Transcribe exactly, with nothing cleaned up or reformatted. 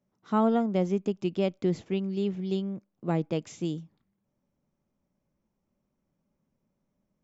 how long does it take to get to Springleaf Link by taxi